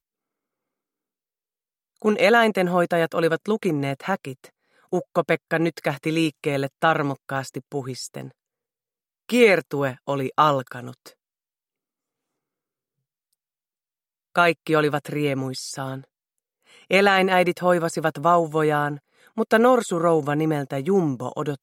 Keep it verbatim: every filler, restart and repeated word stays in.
Kun eläintenhoitajat olivat lukinneet häkit, Ukko-Pekka nytkähti liikkeelle tarmokkaasti puhisten. Kiertue oli alkanut. Kaikki olivat riemuissaan. Eläinäidit hoivasivat vauvojaan, mutta norsurouva nimeltä Jumbo odotti